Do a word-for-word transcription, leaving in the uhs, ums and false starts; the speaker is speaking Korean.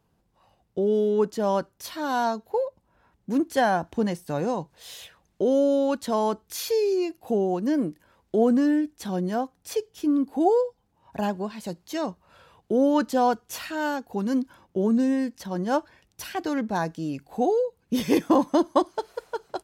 오저차고 문자 보냈어요. 오저치고는 오늘 저녁 치킨고라고 하셨죠? 오저차고는 오늘 저녁 차돌박이고예요.